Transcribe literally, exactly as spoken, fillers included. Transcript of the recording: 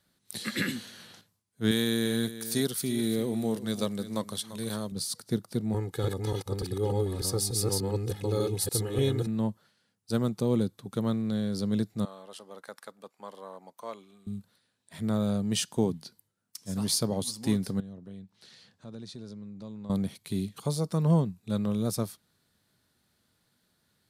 كثير في أمور نقدر نتناقش عليها، بس كتير كتير مهم كانت حلقة اليوم أساس نوضح للمستمعين إنه زي ما أنت قلت، وكمان زميلتنا رشا بركات كتبت مرة مقال، إحنا مش كود يعني مش سبعة وستين ثمانية وأربعين. هذا الاشي لازم نضلنا نحكي خاصة هون، لأنه للأسف